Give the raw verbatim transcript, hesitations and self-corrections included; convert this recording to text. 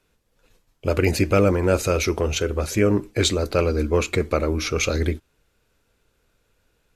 La principal amenaza a su conservación es la tala del bosque para usos agrícolas.